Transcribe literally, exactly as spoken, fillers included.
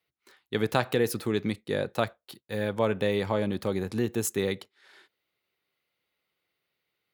Jag vill tacka dig så otroligt mycket. Tack eh, vare dig har jag nu tagit ett litet steg